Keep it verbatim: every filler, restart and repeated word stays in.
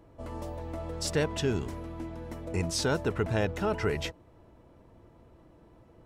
Step two. Insert the prepared cartridge